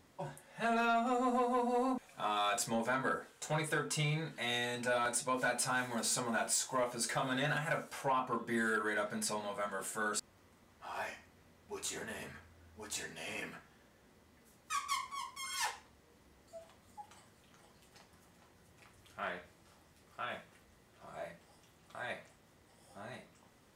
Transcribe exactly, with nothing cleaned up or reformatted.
Hello! Uh, it's Movember twenty thirteen, and uh, it's about that time where some of that scruff is coming in. I had a proper beard right up until November first. Hi, what's your name? What's your name? Hi. Hi. Hi. Hi. Hi.